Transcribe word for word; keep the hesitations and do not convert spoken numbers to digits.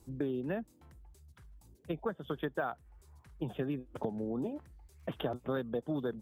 bene, e in questa società inserire comuni e che avrebbe pure